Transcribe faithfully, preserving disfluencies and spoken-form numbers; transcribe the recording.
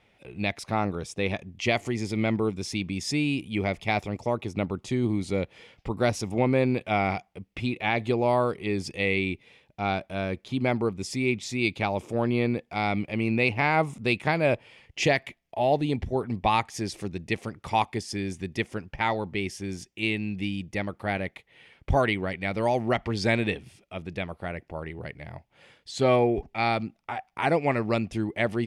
next Congress. They ha- Jeffries is a member of the C B C. You have Catherine Clark as number two, who's a progressive woman. Uh, Pete Aguilar is a, uh, a key member of the C H C, a Californian. Um, I mean, they have, they kind of check all the important boxes for the different caucuses, the different power bases in the Democratic Party right now. They're all representative of the Democratic Party right now. So um, I, I don't want to run through every